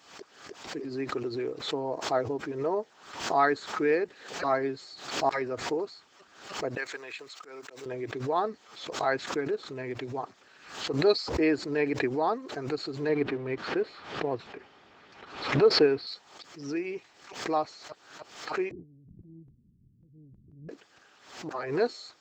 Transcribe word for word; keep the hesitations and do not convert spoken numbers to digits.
is equal to zero. So I hope you know r squared, r is, r is of course by definition square root of negative one, so r squared is negative one. So this is negative one and this is negative makes this positive. So this is z plus three minus